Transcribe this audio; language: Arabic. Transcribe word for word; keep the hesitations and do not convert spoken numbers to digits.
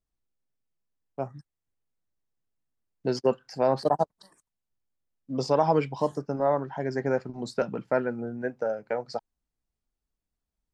فاهم. بالظبط. فانا بصراحه بصراحه مش بخطط ان انا اعمل حاجه زي كده في المستقبل فعلا، ان انت كلامك صح.